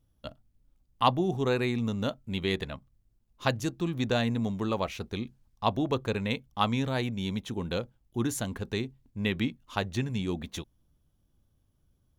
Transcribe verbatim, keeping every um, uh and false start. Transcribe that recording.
അബൂഹുറൈറയിൽ നിന്ന് നിവേദനം. ഹജ്ജത്തുൽ വിദാഇന് മുമ്പുള്ള വർഷത്തിൽ അബൂബക്കറിനെ അമീറായി നിയമിച്ചുകൊണ്ട് ഒരു സംഘത്തെ നബി ഹജ്ജിന് നിയോഗിച്ചു.